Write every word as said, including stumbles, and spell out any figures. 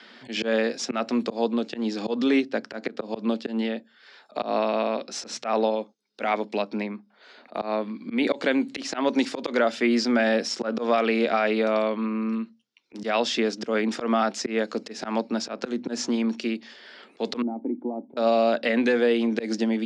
že sa na tomto hodnotení zhodli, tak takéto hodnotenie uh, sa stalo právoplatným. Uh, my okrem tých samotných fotografií sme sledovali aj um, ďalšie zdroje informácií, ako tie samotné satelitné snímky, potom napríklad uh, en dé vé index, kde my